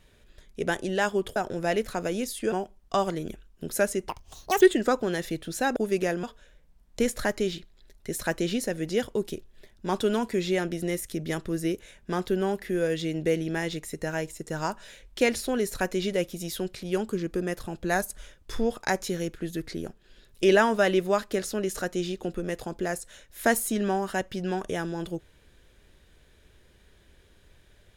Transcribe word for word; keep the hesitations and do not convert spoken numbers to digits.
et ben il la retrouve. On va aller travailler sur en hors ligne. Donc ça, c'est... Et ensuite, une fois qu'on a fait tout ça, trouve également tes stratégies. Tes stratégies, ça veut dire, ok, maintenant que j'ai un business qui est bien posé, maintenant que euh, j'ai une belle image, et cetera, et cetera, quelles sont les stratégies d'acquisition clients que je peux mettre en place pour attirer plus de clients? Et là, on va aller voir quelles sont les stratégies qu'on peut mettre en place facilement, rapidement et à moindre coût.